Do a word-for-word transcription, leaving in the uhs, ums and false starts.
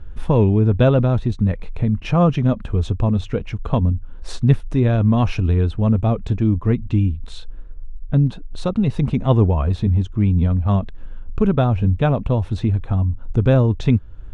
A foal with a bell about his neck came charging up to us upon a stretch of common, sniffed the air martially as one about to do great deeds, and, suddenly thinking otherwise in his green young heart, put about and galloped off as he had come, the bell tinkling.